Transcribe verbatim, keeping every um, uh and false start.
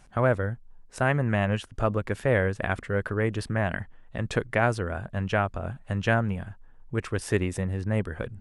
However, Simon managed the public affairs after a courageous manner, and took Gazara and Joppa and Jamnia, which were cities in his neighborhood.